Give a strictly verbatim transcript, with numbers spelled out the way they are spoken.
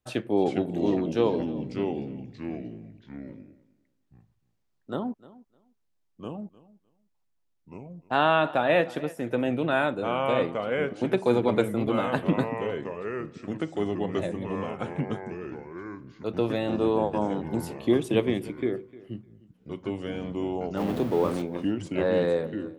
Tipo, Tipo, o, o Joe? o Joe, o Joe, o Joe. Não? Não? Não? Ah, tá. É, tipo assim, também do nada. Ah, véi, tá. É, tipo, muita tipo coisa assim, acontecendo do nada. Ah, véi, tá. É, tipo, muita coisa acontecendo do nada. Eu tô vendo um, Insecure. Você já viu Insecure? Eu tô vendo. Não, muito boa, amiga. Insecure, você já viu É, Insecure?